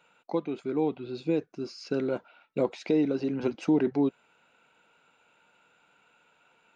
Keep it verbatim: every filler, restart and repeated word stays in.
kodus või looduses veetes selle jaoks Keilas ilmselt suuri puud-